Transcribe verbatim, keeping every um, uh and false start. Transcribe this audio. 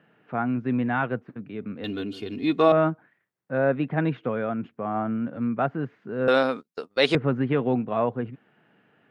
angefangen, Seminare zu geben in München über, äh, wie kann ich Steuern sparen, ähm, was ist, äh, welche Versicherung brauche ich,